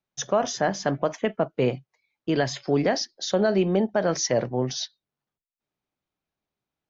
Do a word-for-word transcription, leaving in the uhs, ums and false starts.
L'escorça se'n pot fer paper i les fulles són aliment per als cérvols.